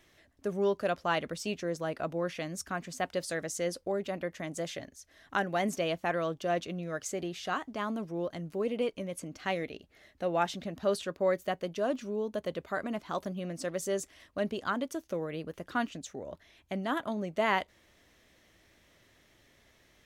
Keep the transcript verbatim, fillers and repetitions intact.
The rule could apply to procedures like abortions, contraceptive services, or gender transitions. On Wednesday, a federal judge in New York City shot down the rule and voided it in its entirety. The Washington Post reports that the judge ruled that the Department of Health and Human Services went beyond its authority with the conscience rule. And not only that,